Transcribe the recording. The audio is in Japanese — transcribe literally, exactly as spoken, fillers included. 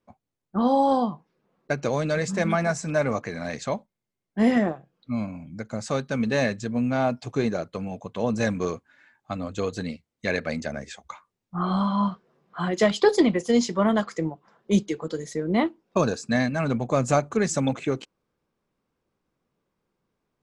ああ。だってお祈りしてマイナスになるわけじゃないでしょ。ええ。うん。だからそういった意味で自分が得意だと思うことを全部あの上手にやればいいんじゃないでしょうか。ああ。はい。じゃあ一つに別に絞らなくてもいいっていうことですよね。そうですね。なので僕はざっくりした目標を